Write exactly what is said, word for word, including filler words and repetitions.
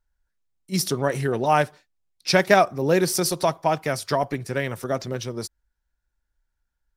Eastern right here live. Check out the latest C I S O Talk podcast dropping today, and I forgot to mention this.